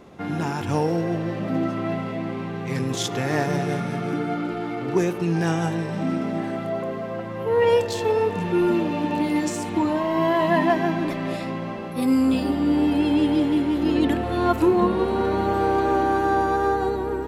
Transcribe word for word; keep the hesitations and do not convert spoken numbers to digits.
Not whole, instead with none. Reaching through this world in need of one.